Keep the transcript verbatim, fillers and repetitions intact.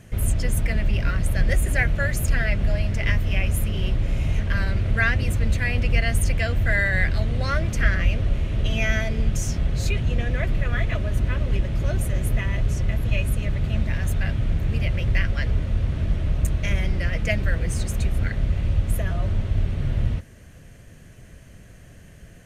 It's just going to be awesome. This is our first time going to F E I C. Um, Robbie's been trying to get us to go for a long time, and shoot, you know, North Carolina was probably the closest that F E I C ever came to us, but we didn't make that one. And uh, Denver was just too far. So